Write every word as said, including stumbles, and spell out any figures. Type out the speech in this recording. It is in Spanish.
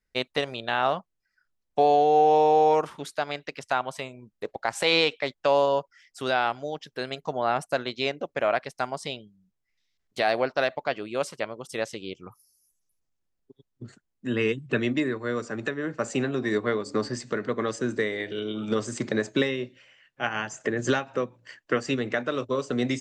he terminado por justamente que estábamos en época seca y todo, sudaba mucho, entonces me incomodaba estar leyendo, pero ahora que estamos en ya de vuelta a la época lluviosa, ya me gustaría seguirlo. Le, también videojuegos. A mí también me fascinan los videojuegos. No sé si, por ejemplo, conoces del, no sé si tenés Play, ah, si tenés laptop, pero sí, me encantan los juegos también